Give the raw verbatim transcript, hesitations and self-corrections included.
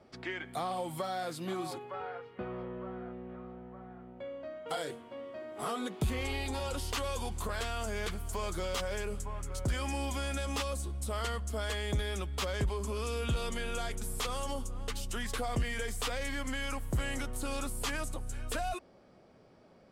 Get it. All vibes music. Hey, I'm the king of the struggle, crown heavy, fuck a hater. Still moving that muscle, turn pain into paper. Hood love me like the summer. Streets call me they savior, middle finger to the system. Tell